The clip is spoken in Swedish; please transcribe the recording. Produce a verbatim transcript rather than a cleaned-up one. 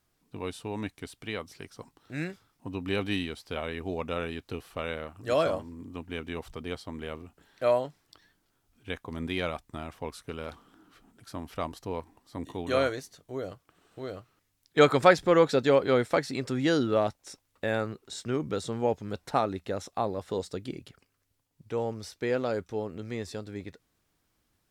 Det var ju så mycket spreds liksom. Mm. Och då blev det ju just det här, ju hårdare, ju tuffare. Ja, liksom, ja. Då blev det ju ofta det som blev ja. rekommenderat när folk skulle liksom framstå som coola. Ja, ja visst. Oh ja. Oh ja. Jag kom faktiskt på det också att jag, jag har ju faktiskt intervjuat en snubbe som var på Metallicas allra första gig. De spelar ju på, nu minns jag inte vilket